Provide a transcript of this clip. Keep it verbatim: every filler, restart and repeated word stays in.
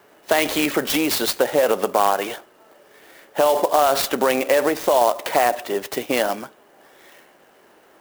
Thank you for Jesus, the head of the body. Help us to bring every thought captive to him.